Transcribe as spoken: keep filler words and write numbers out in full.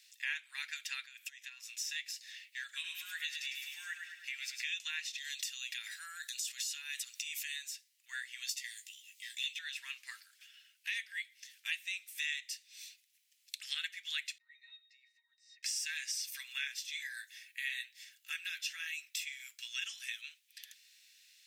At Rocco Taco three thousand six, you're over is D four. He was good last year until he got hurt and switched sides on defense, where he was terrible. Your under is Ron Parker. I agree. I think that a lot of people like to bring up D Ford's success from last year, and I'm not trying to belittle him.